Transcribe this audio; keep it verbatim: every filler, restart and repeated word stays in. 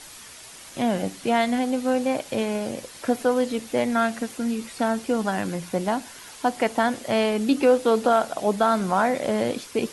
Evet, yani hani böyle e, kasalı jiplerin arkasını yükseltiyorlar mesela. Hakikaten e, bir göz oda odan var. E, işte